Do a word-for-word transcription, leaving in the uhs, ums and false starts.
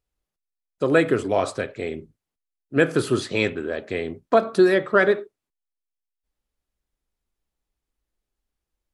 The Lakers lost that game. Memphis was handed that game. But to their credit,